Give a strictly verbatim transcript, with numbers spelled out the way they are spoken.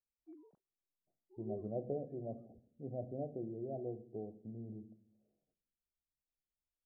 Imagínate, imag- imagínate, llegué a los dos mil